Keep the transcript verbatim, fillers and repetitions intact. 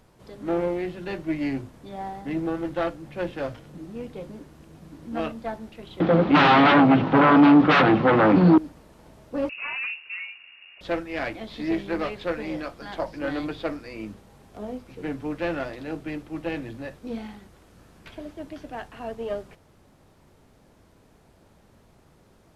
Didn't Mum used to live with you? Yeah. Me, Mum and Dad and Tricia? You didn't. Mum and Dad and Tricia did. No, I was born in Granny's, wasn't I? Where? seventy-eight. Yeah, she used to live up seventeen up the That's top, you know, right. number seventeen. Oh, it's been pulled down, you know, being pulled down, isn't it? Yeah. Tell us a bit about how the old